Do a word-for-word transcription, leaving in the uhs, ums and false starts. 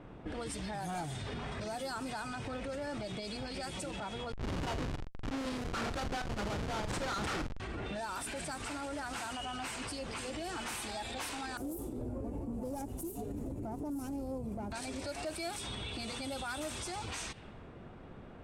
বলছি ভাড়া। এবারে আমি রান্না করে করে দেরি হয়ে যাচ্ছে, ও বাবা বলছে আসতে আসি এবারে আসতে চাচ্ছে না বলে আমি রান্না রান্না শিখিয়ে দিয়ে আমি একটার সময় আমি খুঁজে যাচ্ছি, তখন মানে ও বাগানের ভিতর থেকে কেঁদে কেঁদে বার হচ্ছে।